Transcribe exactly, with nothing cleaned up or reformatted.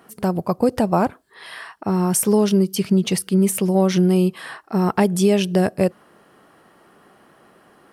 того, какой товар, сложный технически, несложный, одежда.